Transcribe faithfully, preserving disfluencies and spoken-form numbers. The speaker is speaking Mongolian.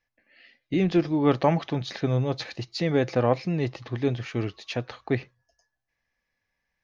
Ийм зүйлгүйгээр домогт үндэслэх нь өнөө цагт эцсийн байдлаар олон нийтэд хүлээн зөвшөөрөгдөж чадахгүй.